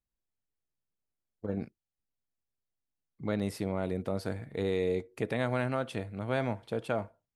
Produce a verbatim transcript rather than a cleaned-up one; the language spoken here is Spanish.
Buen- Buenísimo, Ali. Entonces, eh, que tengas buenas noches. Nos vemos. Chao, chao.